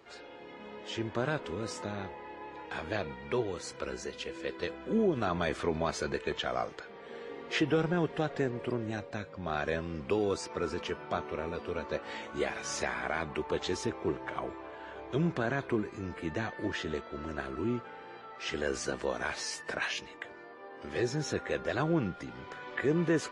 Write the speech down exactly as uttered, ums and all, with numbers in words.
Și împăratul ăsta avea douăsprezece fete, una mai frumoasă decât cealaltă, și dormeau toate într-un iatac mare, în douăsprezece paturi alăturate, iar seara, după ce se culcau, împăratul închidea ușile cu mâna lui și le zăvora strașnic. Vezi însă că de la un timp, când